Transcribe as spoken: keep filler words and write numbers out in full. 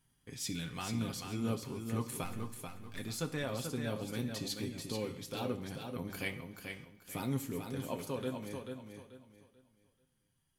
signalement og så videre på flugtfang. Er det så der også den der romantiske historie, vi starter med omkring fangeflugt, eller opstår den med?